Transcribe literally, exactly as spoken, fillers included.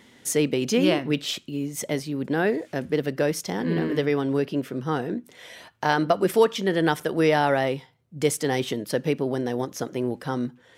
C B D, yeah. which is, as you would know, a bit of a ghost town, you mm. know, with everyone working from home. Um, but we're fortunate enough that we are a destination, so people, when they want something, will come